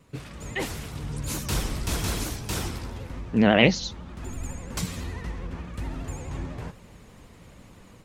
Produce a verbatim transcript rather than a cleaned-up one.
Nice.